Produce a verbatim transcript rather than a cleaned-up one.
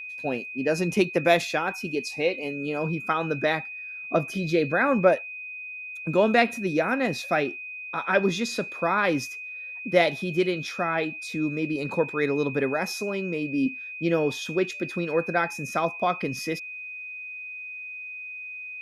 point. He doesn't take the best shots. He gets hit, and, you know, he found the back of T J Brown. But going back to the Yanez fight, I, I was just surprised that he didn't try to maybe incorporate a little bit of wrestling, maybe, you know, switch between orthodox and southpaw consistently.